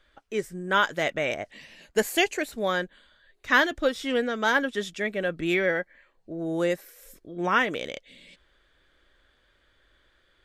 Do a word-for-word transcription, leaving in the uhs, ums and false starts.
It's not that bad. The citrus one kind of puts you in the mind of just drinking a beer with lime in it.